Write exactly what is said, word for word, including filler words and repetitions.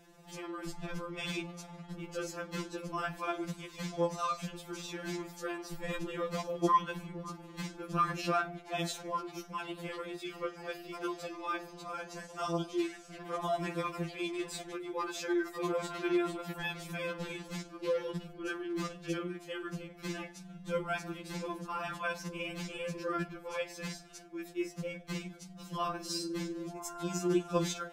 Cameras never made. He does have built-in Wi-Fi, which gives you more options for sharing with friends, family, or the whole world if you want. The Wireshark X one twenty camera is equipped with the built-in Wi-Fi technology. From on-the-go convenience, when you want to share your photos and videos with friends, family, the world, whatever you want to do, the camera can connect directly to both iOS and Android devices with his A P Plus. It's easily poster